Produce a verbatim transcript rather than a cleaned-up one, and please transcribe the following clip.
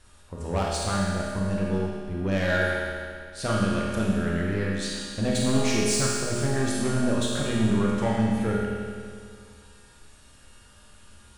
For the last time, that formidable beware sounded like thunder in her ears. The next moment she had snapped from her fingers the ribbon that was cutting into her throbbing throat.